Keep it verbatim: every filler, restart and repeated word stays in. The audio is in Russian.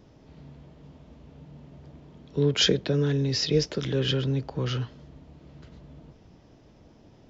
лучшие тональные средства для жирной кожи